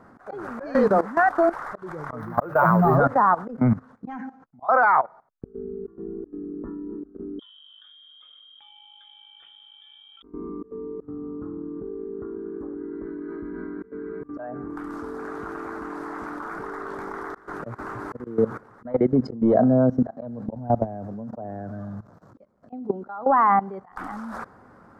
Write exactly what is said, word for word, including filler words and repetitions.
cái gì đâu hát thôi. Mở rào đi, mở rào đi ừ. nha. Mở rào. Thì nay đến chương trình thì anh xin tặng em một bó hoa và một món quà mà em cũng có quà để tặng anh.